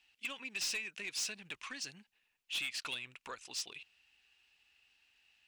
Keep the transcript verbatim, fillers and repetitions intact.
You don't mean to say that they have sent him to prison?" she exclaimed breathlessly.